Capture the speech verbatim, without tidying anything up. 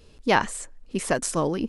Yes, he said slowly.